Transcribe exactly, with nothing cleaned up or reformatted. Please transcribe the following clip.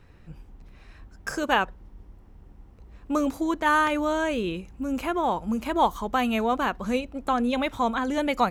คือแบบมึงพูดได้เว้ยมึงแค่บอกมึงแค่บอกเขาไปไงว่าแบบเฮ้ยตอนนี้ยังไม่พร้อมอ่ะเลื่อนไปก่อน